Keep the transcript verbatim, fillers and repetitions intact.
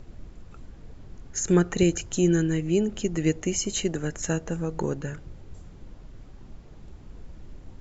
смотреть киноновинки две тысячи двадцатого года